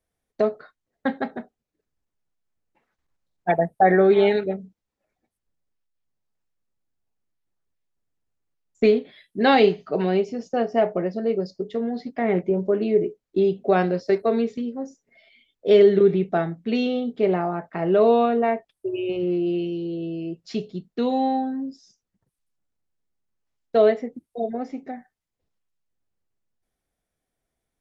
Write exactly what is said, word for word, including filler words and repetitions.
toca para estarlo viendo. Sí, no, y como dice usted, o sea, por eso le digo, escucho música en el tiempo libre y cuando estoy con mis hijos, el Lulipamplín, que la Bacalola, que Chiquitunes, todo ese tipo de música.